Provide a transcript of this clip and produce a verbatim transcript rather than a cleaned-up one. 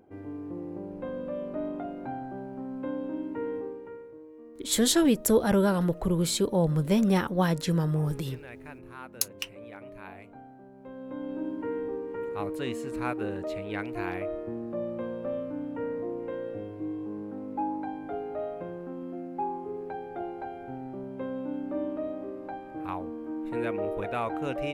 Shosho witu arugaga mukurugucio o muthenya wa Jumamothi. 好，这里是他的前阳台。好，现在我们回到客厅。